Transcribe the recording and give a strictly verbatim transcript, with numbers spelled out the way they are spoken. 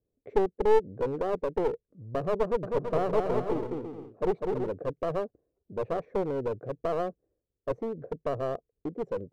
क्षेत्रे गंगातटे बहवः घट्टाः सन्ति। हरिश्चन्द्रघट्टः, दशाश्वमेधघट्टः, असीघट्टः इति सन्ति।